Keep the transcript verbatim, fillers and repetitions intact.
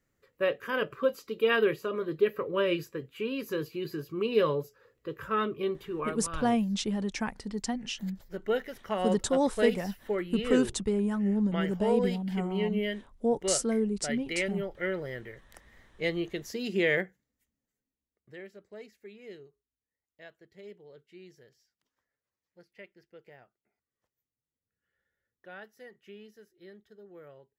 that kind of puts together some of the different ways that Jesus uses meals to come into our lives. It was lives. plain she had attracted attention. The book is called For the tall figure, for who proved to be a young woman with a baby on her arm, walked slowly to meet Daniel her. Erlander. And you can see here, there's a place for you at the table of Jesus. Let's check this book out. God sent Jesus into the world